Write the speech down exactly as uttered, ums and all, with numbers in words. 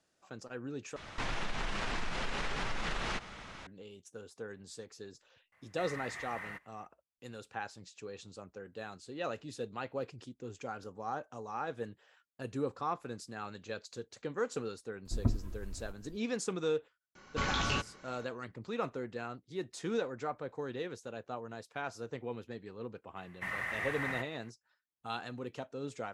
offense, I really try eights, those third and sixes. He does a nice job in, uh, in those passing situations on third down. So yeah, like you said, Mike White can keep those drives alive, alive and I do have confidence now in the Jets to, to convert some of those third and sixes and third and sevens. And even some of the, the passes uh, that were incomplete on third down, he had two that were dropped by Corey Davis that I thought were nice passes. I think one was maybe a little bit behind him, but that hit him in the hands uh, and would have kept those drives